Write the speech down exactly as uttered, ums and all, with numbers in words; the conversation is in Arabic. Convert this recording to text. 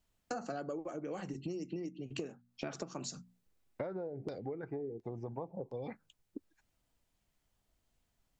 فلعب واحد اتنين اتنين اتنين كده عشان اختار خمسه. هذا انت بقول لك ايه، انت بتظبطها طبعا.